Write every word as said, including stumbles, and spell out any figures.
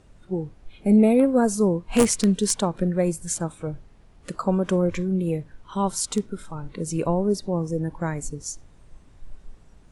four. And Mary Loiseau hastened to stop and raise the sufferer. The Commodore drew near, half stupefied, as he always was in a crisis.